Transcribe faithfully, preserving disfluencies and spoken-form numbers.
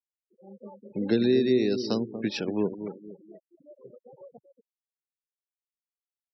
Галерея, Санкт-Петербург.